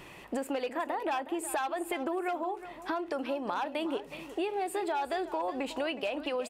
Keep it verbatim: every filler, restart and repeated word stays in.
जिसमें लिखा था राखी सावंत से दूर रहो, हम तुम्हें मार देंगे। ये मैसेज आदिल को बिश्नोई गैंग की ओर